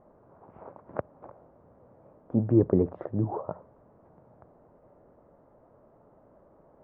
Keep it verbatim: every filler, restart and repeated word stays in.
Тебе, блядь, шлюха.